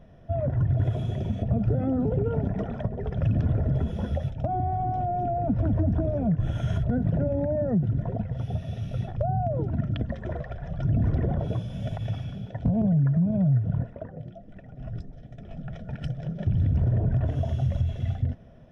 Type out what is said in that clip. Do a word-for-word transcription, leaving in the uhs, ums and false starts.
Let's go on. Oh man.